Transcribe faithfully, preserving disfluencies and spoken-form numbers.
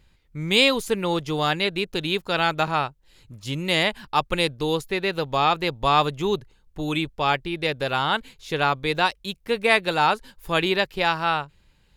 में उस नौजोआनै दी तरीफ करा दा हा जि'न्नै अपने दोस्तें दे दबाऽ दे बावजूद पूरी पार्टी दे दुरान शराबै दा इक गै ग्लास फड़ी रक्खेआ हा।